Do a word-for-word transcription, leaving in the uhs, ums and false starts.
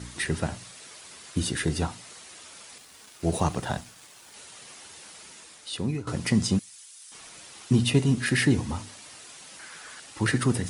吃饭，一起睡觉，无话不谈。熊月很震惊，你确定是室友吗？不是住在